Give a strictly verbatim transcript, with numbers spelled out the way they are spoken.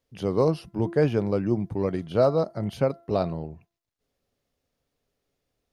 Els polaritzadors bloquegen la llum polaritzada en cert plànol.